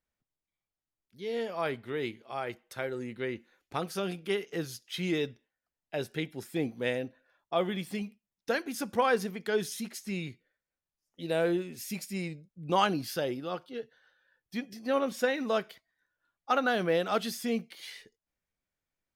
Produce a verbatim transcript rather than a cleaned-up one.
Yeah, I agree. I totally agree. Punk's not going to get as cheered as people think, man. I really think, don't be surprised if it goes sixty, you know, sixty, ninety, say. Like, yeah, do, do you know what I'm saying? Like, I don't know, man. I just think